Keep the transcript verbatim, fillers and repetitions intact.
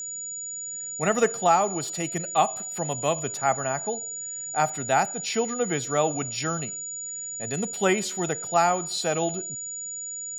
Whenever the cloud was taken up from above the tabernacle, after that the children of Israel would journey, and in the place where the cloud settled,